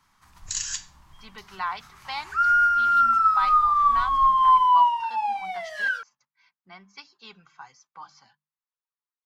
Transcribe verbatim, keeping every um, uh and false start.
Die Begleitband, die ihn bei Aufnahmen und Live-Auftritten unterstützt, nennt sich ebenfalls Bosse.